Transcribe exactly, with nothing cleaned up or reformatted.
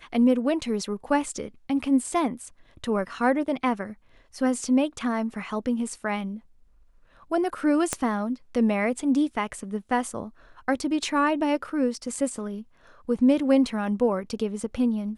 and Midwinter's requested and consents to work harder than ever so as to make time for helping his friend. When the crew is found, the merits and defects of the vessel are to be tried by a cruise to Sicily, with Midwinter on board to give his opinion.